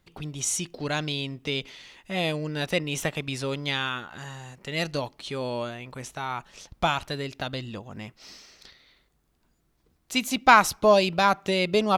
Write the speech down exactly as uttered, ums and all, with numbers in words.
Quindi sicuramente è un tennista che bisogna eh, tenere d'occhio in questa parte del tabellone. Tsitsipas poi batte Benoit